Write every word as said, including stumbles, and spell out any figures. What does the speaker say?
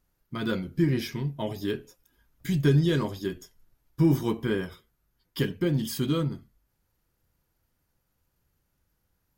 Madame Perrichon, Henriette, puis Daniel Henriette. Pauvre père! quelle peine il se donne !